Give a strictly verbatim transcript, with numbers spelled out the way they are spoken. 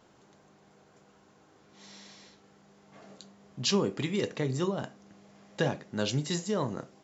джой привет как дела так нажмите сделано